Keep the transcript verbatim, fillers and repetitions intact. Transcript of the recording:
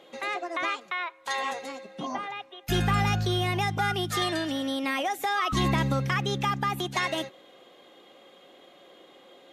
Me fala que ama, eu tô mentindo, menina. Eu sou artista focada e capacitada em